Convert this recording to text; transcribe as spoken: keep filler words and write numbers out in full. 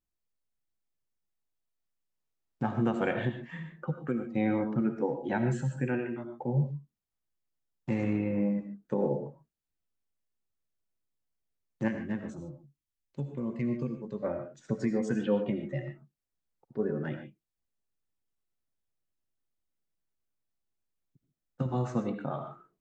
なんだそれ。トップの点を取ると辞めさせられる学校。えーっと、何なんかその、トップの点を取ることが卒業する条件みたいなことではない。言葉遊びか。